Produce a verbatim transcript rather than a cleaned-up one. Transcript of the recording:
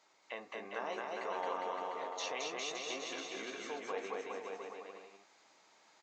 And the night gone had changed into a beautiful wedding.